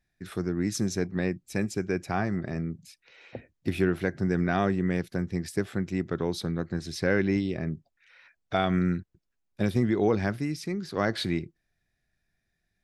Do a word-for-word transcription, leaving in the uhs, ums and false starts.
for the reasons that made sense at that time. And if you reflect on them now, you may have done things differently, but also not necessarily. And um, and I think we all have these things, or actually,